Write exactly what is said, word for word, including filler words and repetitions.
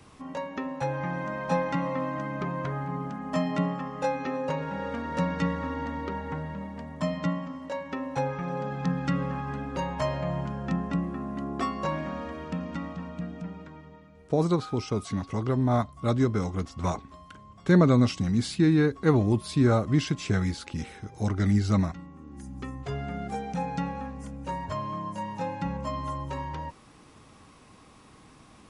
Pozdrav slušalcima programa Radio Beograd dva. Tema današnje emisije je evolucija višećelijskih organizama.